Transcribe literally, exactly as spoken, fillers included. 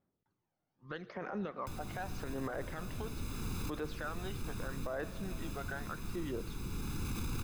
Wenn kein anderer Verkehrsteilnehmer erkannt wird, wird das Fernlicht mit einem weiten Übergang aktiviert.